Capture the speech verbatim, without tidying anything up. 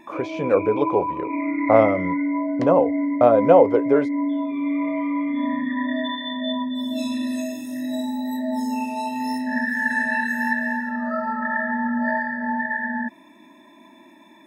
Christian or biblical view. Um, no, uh, no, there, there's...